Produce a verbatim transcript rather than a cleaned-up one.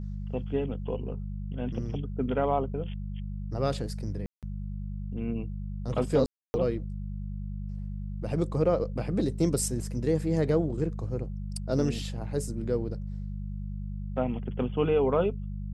طب جامد والله. يعني انت مم. بتحب اسكندريه بقى على كده؟ انا بعشق اسكندريه. امم انا كنت فيها اصلا قريب. بحب القاهره، بحب الاتنين، بس الاسكندريه فيها جو غير القاهره. انا امم مش حاسس بالجو ده. فاهمك. انت بتقول ايه قريب؟